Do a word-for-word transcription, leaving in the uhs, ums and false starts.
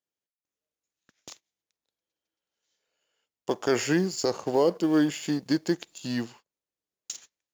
покажи захватывающий детектив